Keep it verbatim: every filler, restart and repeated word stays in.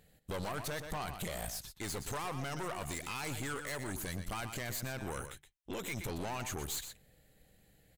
The MarTech Podcast is a proud member of the I Hear Everything Podcast Network. Looking to launch or